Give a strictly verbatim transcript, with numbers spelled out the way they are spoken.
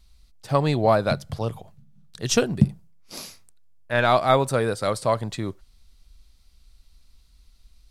Tell me why that's political. It shouldn't be. And I, I will tell you this. I was talking to